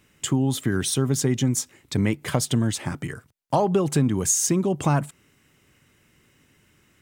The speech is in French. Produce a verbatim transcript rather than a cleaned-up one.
tools for your service agents to make customers happier. All built into a single platform.